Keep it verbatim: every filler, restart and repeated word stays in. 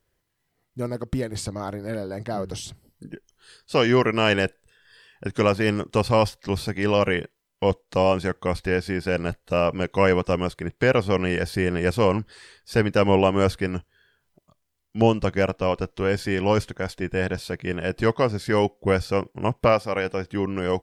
Ne on aika pienissä määrin edelleen käytössä. Se on juuri näin, että, että kyllä siinä tuossa haastattelussakin Ilari ottaa ansiokkaasti esiin sen, että me kaivataan myöskin niitä persoonia esiin, ja se on se, mitä me ollaan myöskin monta kertaa otettu esiin Loistokästiä tehdessäkin, että jokaisessa joukkueessa, no pääsarja tai junnujoukkue,